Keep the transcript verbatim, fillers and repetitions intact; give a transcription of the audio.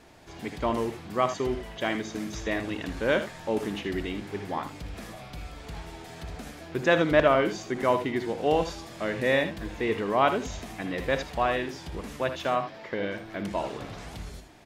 McDonald, Russell, Jameson, Stanley and Burke all contributing with one. For Devon Meadows, the goal kickers were Orst, O'Hare and Theodoritis, and their best players were Fletcher, Kerr and Boland.